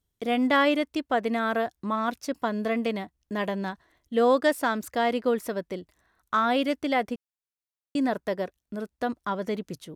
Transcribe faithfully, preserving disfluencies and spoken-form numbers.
രണ്ടായിരത്തിപതിനാറ് March പന്ത്രണ്ടിന് നടന്ന ലോക സാംസ്കാരികോത്സവത്തിൽ ആയിരത്തിലധികം നർത്തകർ നൃത്തം അവതരിപ്പിച്ചു.